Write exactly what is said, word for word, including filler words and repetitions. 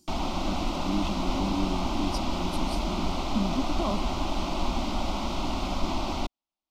Môže toto?